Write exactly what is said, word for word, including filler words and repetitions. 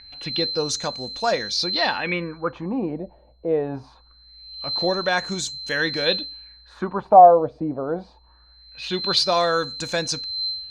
to get those couple of players. So yeah, I mean, what you need is a quarterback who's very good, superstar receivers, superstar defensive